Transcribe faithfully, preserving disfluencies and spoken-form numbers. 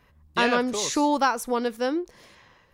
Yeah, and I'm sure that's one of them.